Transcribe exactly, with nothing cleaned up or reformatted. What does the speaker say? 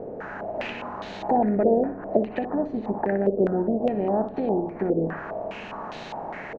Cambrai está clasificada como Villa de Arte e Historia.